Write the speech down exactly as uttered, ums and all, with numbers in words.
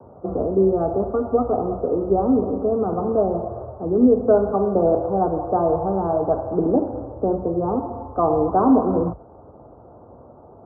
Sẽ đi cái first work là em sẽ dán những cái mà vấn đề à, giống như sơn không đẹp hay là bị chày hay là gặp bị nứt thì em sẽ dán. Còn có mọi người